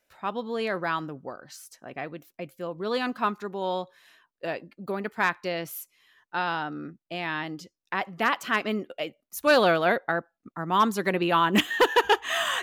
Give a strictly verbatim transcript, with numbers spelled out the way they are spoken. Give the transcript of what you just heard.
probably around the worst. Like I would, I'd feel really uncomfortable uh, going to practice. Um, and at that time, and uh, spoiler alert, our, our moms are going to be on